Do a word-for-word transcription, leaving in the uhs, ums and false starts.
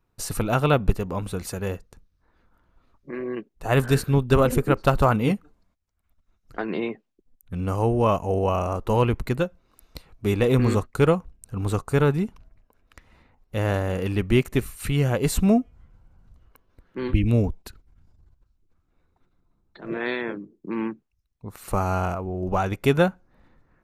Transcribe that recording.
بس في الاغلب بتبقى مسلسلات. امم تعرف ديس نوت ده بقى الفكره بتاعته عن ايه؟ عن ايه؟ ان هو هو طالب كده بيلاقي امم مذكره. المذكره دي آه اللي بيكتب فيها اسمه امم بيموت. تمام. امم ف وبعد كده